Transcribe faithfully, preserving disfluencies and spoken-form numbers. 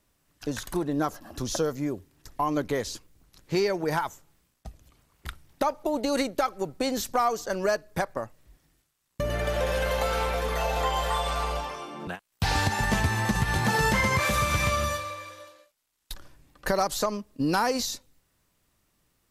is good enough to serve you, honored guests. Here we have double duty duck with bean sprouts and red pepper. Cut up some nice